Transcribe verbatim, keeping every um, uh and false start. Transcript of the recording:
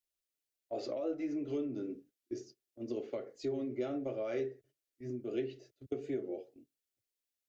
Aus all diesen Gründen ist unsere Fraktion gern bereit, diesen Bericht zu befürworten.